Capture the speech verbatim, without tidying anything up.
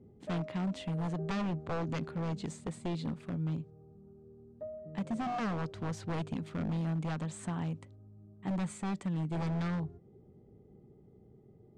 Frank Country was a very bold and courageous decision for me. I didn't know what was waiting for me on the other side, and I certainly didn't know